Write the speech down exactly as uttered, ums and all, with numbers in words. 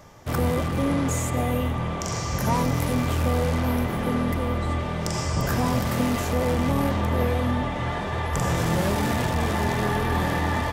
Go insane, can't control my fingers, can't control my brain.